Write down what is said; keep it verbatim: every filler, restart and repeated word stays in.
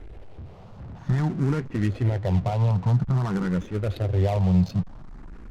Feu una activíssima campanya en contra de l'agregació de Sarrià al municipi.